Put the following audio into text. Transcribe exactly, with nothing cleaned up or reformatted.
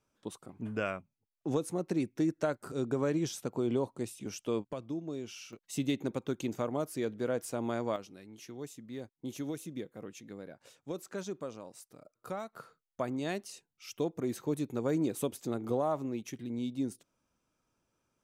отпуска. Да. Вот смотри, ты так говоришь с такой легкостью, что подумаешь сидеть на потоке информации и отбирать самое важное. Ничего себе, ничего себе, короче говоря. Вот скажи, пожалуйста, как понять, что происходит на войне? Собственно, главный, чуть ли не единственный